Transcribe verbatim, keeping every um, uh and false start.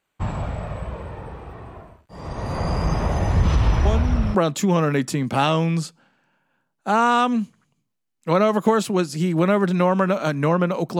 One around two hundred eighteen pounds. Um, went over, of course, was he went over to Norman, uh, Norman, Oklahoma.